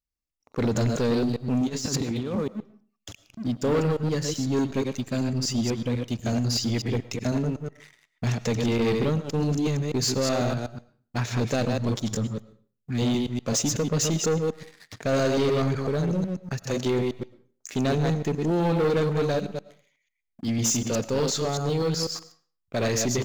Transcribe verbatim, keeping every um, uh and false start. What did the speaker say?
Por lo tanto, él un día se vio y, y todos los días siguió practicando, siguió practicando, siguió practicando, hasta que de pronto un día empezó a, a faltar un poquito. Ahí pasito a pasito, cada día iba mejorando, hasta que finalmente pudo lograr volar y visitó a todos sus amigos para decirles